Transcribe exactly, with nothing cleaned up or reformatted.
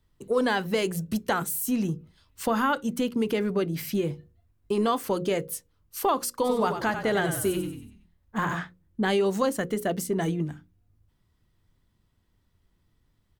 una vex beat am silly for how e take make everybody fear. E no forget, Fox come waka tell am say, ah, na your voice I take sabi say na you na.